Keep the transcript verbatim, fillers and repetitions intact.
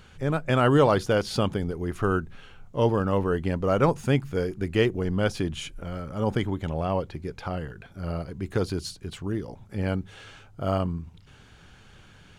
And I, and I realize that's something that we've heard over and over again, but I don't think the, the gateway message, uh, I don't think we can allow it to get tired uh, because it's it's real. And um,